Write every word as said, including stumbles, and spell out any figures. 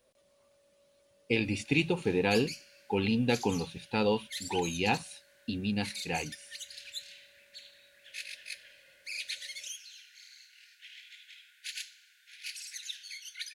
El Distrito Federal colinda con los estados Goiás y Minas Gerais.